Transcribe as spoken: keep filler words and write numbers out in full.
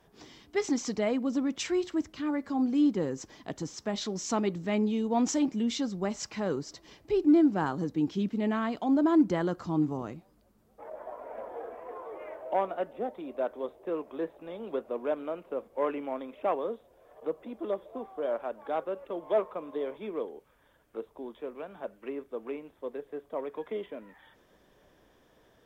Business Today was a retreat with CARICOM leaders at a special summit venue on Saint Lucia's west coast. Pete Nimval has been keeping an eye on the Mandela convoy. On a jetty that was still glistening with the remnants of early morning showers, the people of Soufriere had gathered to welcome their hero. The school children had braved the rains for this historic occasion.